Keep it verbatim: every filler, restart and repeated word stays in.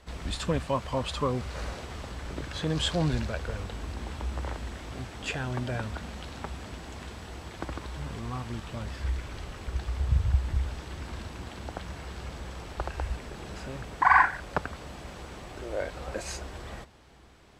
It's twenty-five past twelve. See them swans in the background, all chowing down. What a lovely place. See? Very nice.